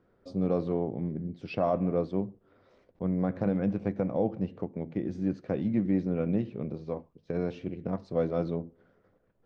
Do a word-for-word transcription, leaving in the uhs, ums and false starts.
oder so, um ihm zu schaden oder so. Und man kann im Endeffekt dann auch nicht gucken, okay, ist es jetzt K I gewesen oder nicht? Und das ist auch sehr, sehr schwierig nachzuweisen. Also